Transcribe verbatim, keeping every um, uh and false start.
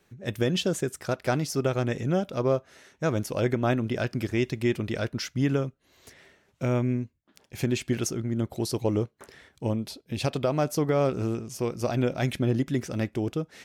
Adventures jetzt gerade gar nicht so daran erinnert, aber ja, wenn es so allgemein um die alten Geräte geht und die alten Spiele, ähm, finde ich, spielt das irgendwie eine große Rolle. Und ich hatte damals sogar äh, so, so eine, eigentlich meine Lieblingsanekdote.